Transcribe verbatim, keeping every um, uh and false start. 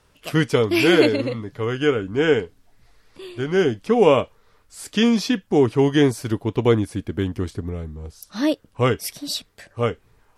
ふーちゃんね、うん、可愛げないね。でね、今日はスキンシップを表現する言葉について勉強してもらいます。はい。はい。スキンシップ。はい。